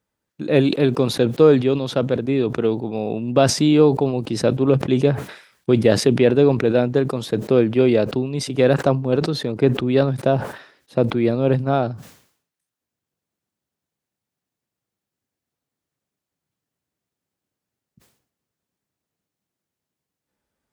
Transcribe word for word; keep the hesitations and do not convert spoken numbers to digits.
El, el concepto del yo no se ha perdido, pero como un vacío, como quizá tú lo explicas, pues ya se pierde completamente el concepto del yo. Ya tú ni siquiera estás muerto, sino que tú ya no estás, o sea, tú ya no eres nada.